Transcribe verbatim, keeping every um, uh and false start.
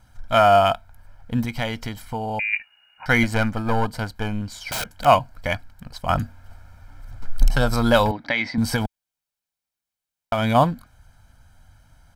uh, indicated for treason. The Lords has been stripped. Oh, okay, that's fine. So there's a little Dacian civil war going on.